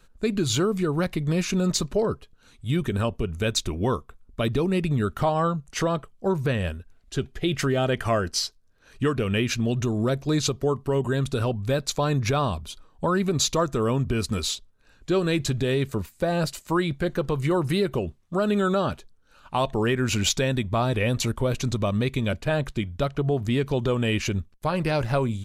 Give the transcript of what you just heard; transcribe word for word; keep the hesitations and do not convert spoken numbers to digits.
They deserve your recognition and support. You can help put vets to work by donating your car, truck, or van to Patriotic Hearts. Your donation will directly support programs to help vets find jobs or even start their own business. Donate today for fast, free pickup of your vehicle, running or not. Operators are standing by to answer questions about making a tax-deductible vehicle donation. Find out how